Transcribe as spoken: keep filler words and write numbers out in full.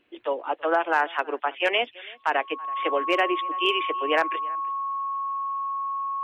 a todas las agrupaciones para que se volviera a discutir y se pudieran presentar